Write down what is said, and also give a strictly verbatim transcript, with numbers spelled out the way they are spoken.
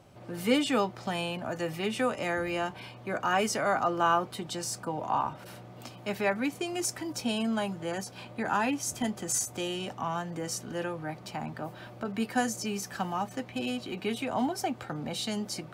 visual plane or the visual area, your eyes are allowed to just go off. If everything is contained like this, your eyes tend to stay on this little rectangle. But because these come off the page, it gives you almost like permission to